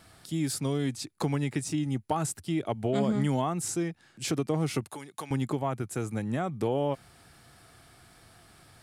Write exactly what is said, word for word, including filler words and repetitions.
які існують комунікаційні пастки або угу. нюанси щодо того, щоб комунікувати це знання до